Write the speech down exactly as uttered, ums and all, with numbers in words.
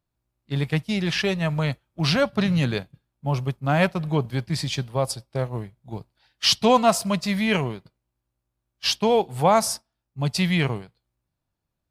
Или какие решения мы уже приняли, может быть, на этот год, две тысячи двадцать второй год. Что нас мотивирует? Что вас мотивирует?